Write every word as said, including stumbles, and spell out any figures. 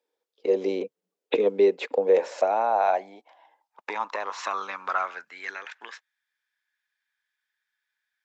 que ele tinha medo de conversar, aí perguntaram se ela lembrava dele, ela falou assim,